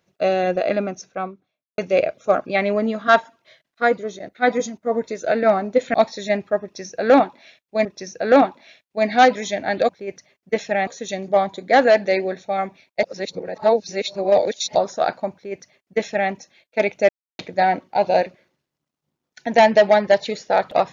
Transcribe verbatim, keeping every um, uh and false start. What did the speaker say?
uh, the elements from they form. يعني when you have hydrogen, hydrogen properties alone, different oxygen properties alone. When it is alone, when hydrogen and oxygen different oxygen bond together, they will form which also a complete different characteristic than other than the one that you start off